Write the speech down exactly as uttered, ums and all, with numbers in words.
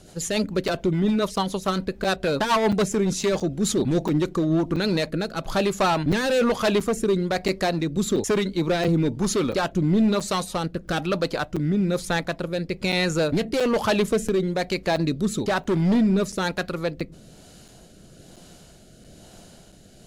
cinq ba ci atum mille neuf cent soixante-quatre taawam ba sëriñ Cheikhu Bousso moo ko njëkk a wuutu nag nekk nag ab xalifaam ñaareelu xalifa sëriñ Mbàkke Kande Bousso sëriñ Ibrahima Bousso la ci atum mille neuf cent soixante-quatre la ba ci atum mille neuf cent quatre-vingt-quinze ñetteelu xalifa sëriñ Mbàkke Kande Bousso ci atum mille neuf cent quatre-vingt